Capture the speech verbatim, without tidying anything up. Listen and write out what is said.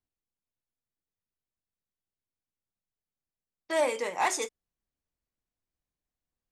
对对，而且